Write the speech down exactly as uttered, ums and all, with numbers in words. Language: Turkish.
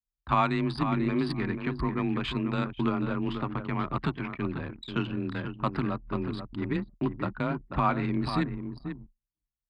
tarihimizi bilmemiz gerekiyor. Programın başında Ulu Önder Mustafa Kemal Atatürk'ün de sözünde hatırlattığımız gibi mutlaka tarihimizi